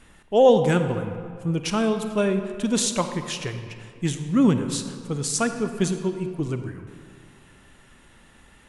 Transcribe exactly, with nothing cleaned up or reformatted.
All gambling, from the child's play to the stock exchange, is ruinous for the psychophysical equilibrium.